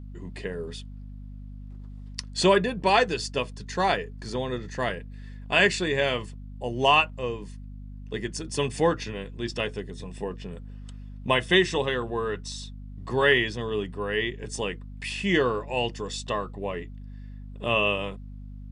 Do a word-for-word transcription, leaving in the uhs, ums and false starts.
who cares? So I did buy this stuff to try it because I wanted to try it. I actually have a lot of, like, it's it's unfortunate, at least I think it's unfortunate. My facial hair where it's gray isn't really gray. It's like pure ultra stark white. Uh,